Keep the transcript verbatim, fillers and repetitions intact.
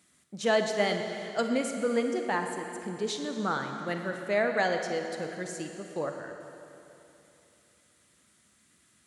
Judge, then, of Miss Belinda Bassett's condition of mind when her fair relative took her seat before her.